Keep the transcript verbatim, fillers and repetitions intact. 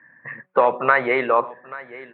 तो अपना यही लॉक अपना यही